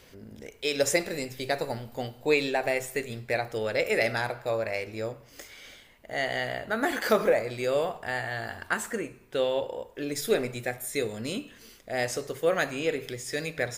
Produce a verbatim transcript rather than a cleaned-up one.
e l'ho sempre identificato con, con quella veste di imperatore, ed è Marco Aurelio. Eh, ma Marco Aurelio eh, ha scritto le sue meditazioni eh, sotto forma di riflessioni personali